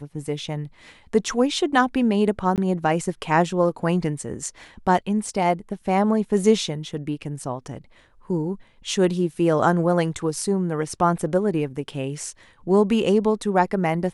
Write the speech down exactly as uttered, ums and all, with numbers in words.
a physician, the choice should not be made upon the advice of casual acquaintances, but instead the family physician should be consulted, who, should he feel unwilling to assume the responsibility of the case, will be able to recommend a